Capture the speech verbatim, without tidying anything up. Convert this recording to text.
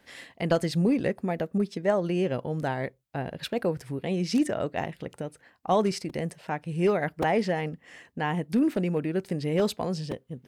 En dat is moeilijk, maar dat moet je wel leren om daar uh, gesprek over te voeren. En je ziet ook eigenlijk dat al die studenten vaak heel erg blij zijn na het doen van die module. Dat vinden ze heel spannend. Ze